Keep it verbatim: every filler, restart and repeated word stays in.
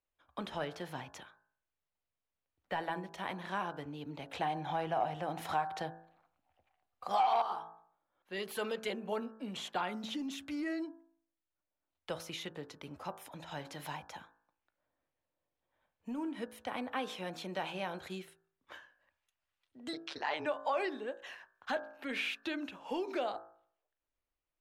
und heulte weiter. Da landete ein Rabe neben der kleinen Heuleeule und fragte: »Grrr, willst du mit den bunten Steinchen spielen?« Doch sie schüttelte den Kopf und heulte weiter. Nun hüpfte ein Eichhörnchen daher und rief: »Die kleine Eule hat bestimmt Hunger.«